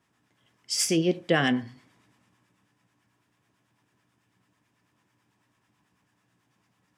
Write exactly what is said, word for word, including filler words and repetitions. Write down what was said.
See it done.